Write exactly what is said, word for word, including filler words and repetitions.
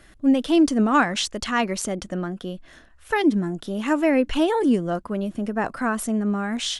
When they came to the marsh, the tiger said to the monkey, "Friend monkey, how very pale you look when you think about crossing the marsh."